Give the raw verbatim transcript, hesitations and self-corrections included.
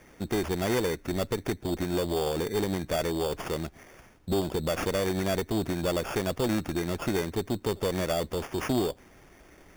intese mai eletti, ma perché Putin lo vuole, elementare Watson. Dunque basterà eliminare Putin dalla scena politica in Occidente e tutto tornerà al posto suo.